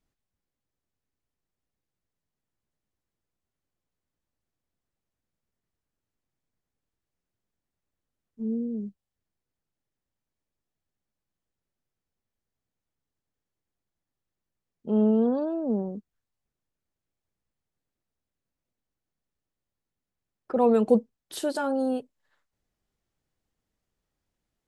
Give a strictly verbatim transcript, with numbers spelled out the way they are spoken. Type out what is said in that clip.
음, 음. 그러면 고추장이,